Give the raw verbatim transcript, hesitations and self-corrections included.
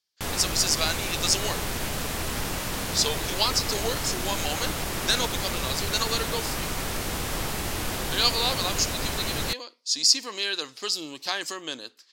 And someone says Vani, it doesn't work. So he wants it to work for one moment, then he'll become a Nazir, then he'll let her go free. So you see from here that if a person is Mekayim for a minute,